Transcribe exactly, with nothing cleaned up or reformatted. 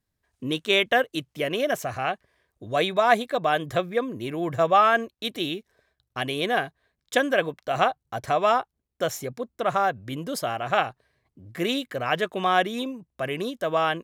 Nicator इत्यनेन सह वैवाहिकबान्धव्यं निरूढवान् इति अनेन चन्द्रगुप्तः अथवा तस्य पुत्रः बिन्दुसारः ग्रीक् राजकुमारीं परिणीतवान् इति।